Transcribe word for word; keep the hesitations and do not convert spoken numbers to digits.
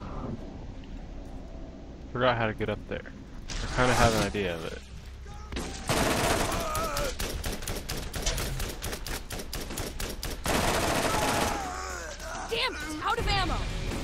Forgot how to get up there. I kind of have an idea of it. Damn it! Out of ammo!